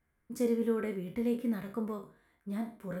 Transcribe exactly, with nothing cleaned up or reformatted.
ചെരുവിലൂടെ വീട്ടിലേക്ക് നടക്കുമ്പോൾ ഞാൻ പുറ